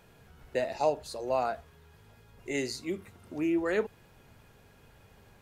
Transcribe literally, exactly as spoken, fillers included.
that helps a lot is you. We were able